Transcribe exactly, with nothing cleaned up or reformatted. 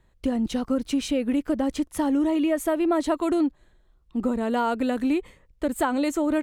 त्यांच्या घरची शेगडी कदाचित चालू राहिली असावी माझ्याकडून. घराला आग लागली तर चांगलेच ओरडतील.